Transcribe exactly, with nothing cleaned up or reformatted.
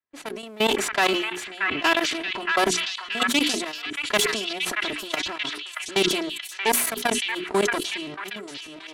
صدی میں sky lens نے بارہ سو گنبد نیچے کی جانب کشتی میں سفر کیا تھا، لیکن اس سفر کی کوئی تفصیل نہیں ملتی ہے۔